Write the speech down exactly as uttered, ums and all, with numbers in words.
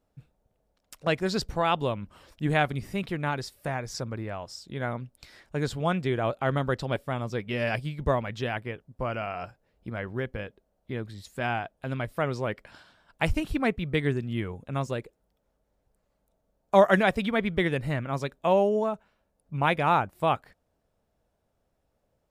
like, there's this problem you have when you think you're not as fat as somebody else, you know? Like, this one dude, I, I remember I told my friend, I was like, yeah, you can borrow my jacket, but uh, he might rip it, you know, because he's fat. And then my friend was like, I think he might be bigger than you. And I was like, or, or no, I think you might be bigger than him. And I was like, oh, my God, fuck.